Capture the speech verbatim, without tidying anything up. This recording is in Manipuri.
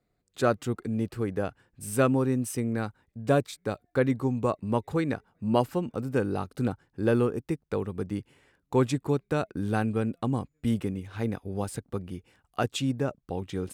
ꯆꯥꯇ꯭ꯔꯨꯛ ꯅꯤꯊꯣꯏꯗ ꯖꯥꯃꯣꯔꯤꯟꯁꯤꯡꯅ ꯗꯆꯇ ꯀꯔꯤꯒꯨꯝꯕ ꯃꯈꯣꯏꯅ ꯃꯐꯝ ꯑꯗꯨꯗ ꯂꯥꯛꯇꯨꯅ ꯂꯂꯣꯜ ꯏꯇꯤꯛ ꯇꯧꯔꯕꯗꯤ ꯀꯣझꯤꯀꯣꯗꯇ ꯂꯥꯟꯕꯟ ꯑꯃ ꯄꯤꯒꯅꯤ ꯍꯥꯏꯅ ꯋꯥꯁꯛꯄꯒꯤ ꯑꯆꯤꯗ ꯄꯥꯎꯖꯦꯜ